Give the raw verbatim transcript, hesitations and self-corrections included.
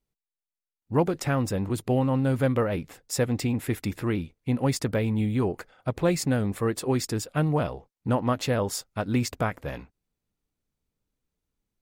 Robert Townsend was born on November eighth, seventeen fifty-three, in Oyster Bay, New York, a place known for its oysters and, well, not much else, at least back then.